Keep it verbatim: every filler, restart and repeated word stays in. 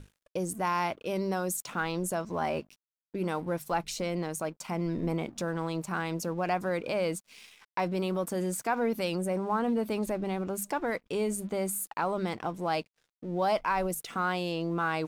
is that in those times of like, you know, reflection, those like ten minute journaling times or whatever it is, I've been able to discover things. And one of the things I've been able to discover is this element of like what I was tying my